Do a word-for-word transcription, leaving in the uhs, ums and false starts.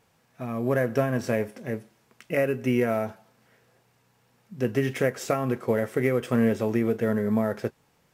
uh, what I've done is I've, I've added the uh, the Digitrack sound decoder. I forget which one it is. I'll leave it there in the remarks.